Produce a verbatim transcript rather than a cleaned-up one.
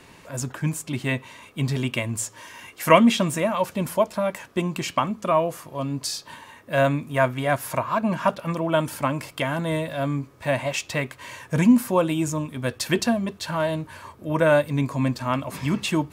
also künstliche Intelligenz. Ich freue mich schon sehr auf den Vortrag, bin gespannt drauf und ähm, ja, wer Fragen hat an Roland Frank, gerne ähm, per Hashtag Ringvorlesung über Twitter mitteilen oder in den Kommentaren auf YouTube.